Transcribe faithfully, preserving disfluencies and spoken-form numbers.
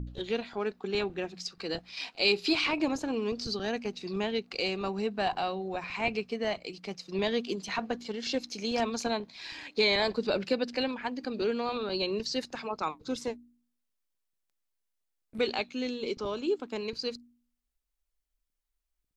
غير حوار الكليه والجرافيكس وكده. آه، في حاجه مثلا من وانت صغيره كانت في دماغك، آه، موهبه او حاجه كده كانت في دماغك انت حابه تكارير شيفت ليها مثلا؟ يعني انا كنت قبل كده بتكلم مع حد كان بيقول ان هو يعني نفسه يفتح مطعم، دكتور سامي بالاكل الايطالي، فكان نفسه يفتح